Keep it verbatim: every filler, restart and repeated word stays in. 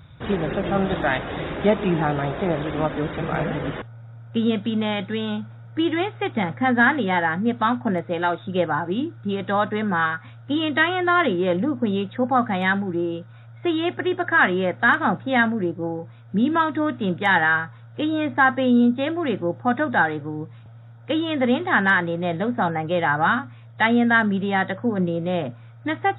ဒီလိုဆက်ဆောင်တဲ့ရက်တည်လာနိုင်တယ်လို့ကျွန်တော်ပြောချင်ပါတယ်။ကရင်ပြည်နယ်အတွင်းပြည်တွင်းစစ်တမ်းခံစားနေရတာနှစ်ပေါင်း၇၀လောက်ရှိခဲ့ပါပြီ။ဒီအတောအတွင်းမှာကရင်တိုင်းရင်းသားတွေရဲ့လူ့ခွင့်ရေးချိုးဖောက်ခံရမှုတွေစစ်ရေးပဋိပက္ခတွေရဲ့တားကောင်ဖြစ်ရမှုတွေကိုမိမောင်းထိုးတင်ပြတာကရင်စာပေရင်ကျေးမှုတွေကိုဖော်ထုတ်တာတွေကိုကရင်သတင်းဌာနအနေနဲ့လှုပ်ဆောင်နိုင်ခဲ့တာပါ။တိုင်းရင်းသားမီဒီယာတစ်ခုအနေနဲ့၂၆